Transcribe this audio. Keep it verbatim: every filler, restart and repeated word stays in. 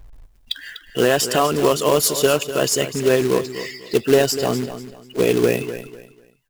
Blairstown was also served by Second Railroad, the Blairstown Railway.